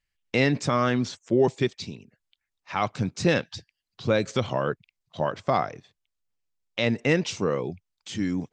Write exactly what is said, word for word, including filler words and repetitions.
End Times four fifteen, How Contempt Plagues the Heart, Part five. An intro to